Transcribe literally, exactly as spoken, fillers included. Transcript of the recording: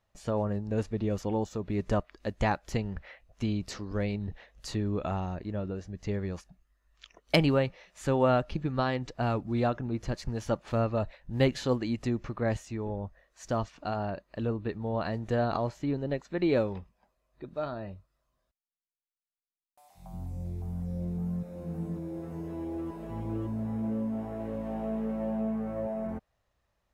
so on. In those videos I'll also be adapt adapting the terrain to uh, you know, those materials. Anyway, so uh, keep in mind uh, we are going to be touching this up further. Make sure that you do progress your stuff uh, a little bit more, and uh, I'll see you in the next video. Goodbye.